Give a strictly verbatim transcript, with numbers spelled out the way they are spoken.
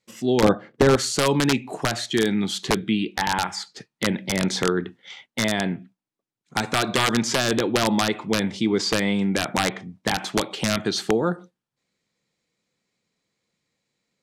floor, there are so many questions to be asked and answered. And I thought Darvin said it well, Mike, when he was saying that, like, that's what camp is for.